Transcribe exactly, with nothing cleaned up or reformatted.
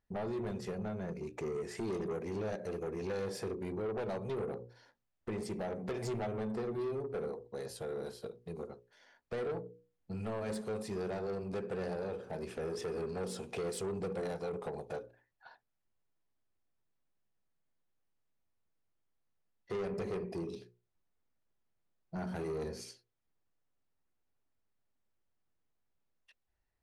No dimensionan el que sí, el gorila, el gorila es herbívoro, bueno, omnívoro, principal, principalmente herbívoro, pero pues es omnívoro. Pero no es considerado un depredador, a diferencia de un oso, que es un depredador como tal. Gigante gentil. Ajá, y es.